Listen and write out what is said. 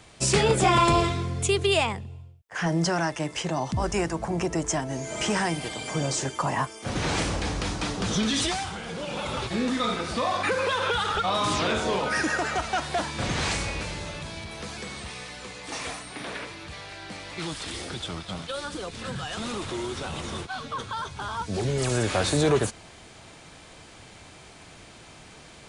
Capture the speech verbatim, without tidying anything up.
시제 티비엔 간절하게 빌어 어디에도 공개되지 않은 비하인드도 보여줄 거야. 무슨 짓이야? 공기가 그랬어? 아, 잘했어. 이거 그쵸, 그쵸. 일어나서 옆으로 가요? 손으로 들어오지 않았어. 모든 분들이 다 씨지로